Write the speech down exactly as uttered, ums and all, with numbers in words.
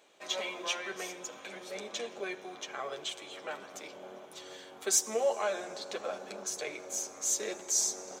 Change remains a major global challenge for humanity. For small island developing states, S I Ds